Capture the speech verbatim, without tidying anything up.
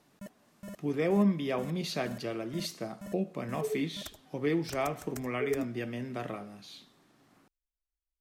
Podeu enviar un missatge a la llista OpenOffice o bé usar el formulari d'enviament d'errades.